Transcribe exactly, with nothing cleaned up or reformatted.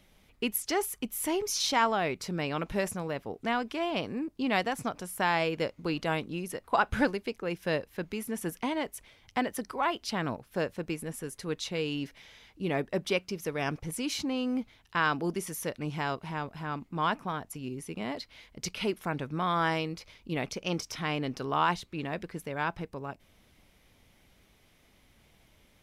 It's just, it seems shallow to me on a personal level. Now, again, you know, that's not to say that we don't use it quite prolifically for, for businesses. And it's and it's a great channel for, for businesses to achieve, you know, objectives around positioning. Um, well, this is certainly how, how, how my clients are using it, to keep front of mind, you know, to entertain and delight, you know, because there are people like